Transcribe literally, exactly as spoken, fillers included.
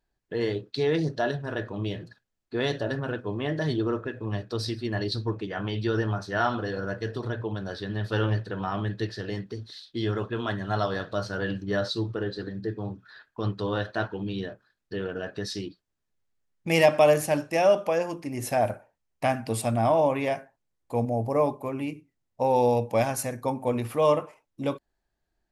Eh, ¿qué vegetales me recomiendas? ¿Qué vegetales me recomiendas? Y yo creo que con esto sí finalizo porque ya me dio demasiada hambre. De verdad que tus recomendaciones fueron extremadamente excelentes y yo creo que mañana la voy a pasar el día súper excelente con, con toda esta comida. De verdad que sí. Mira, para el salteado puedes utilizar tanto zanahoria como brócoli o puedes hacer con coliflor.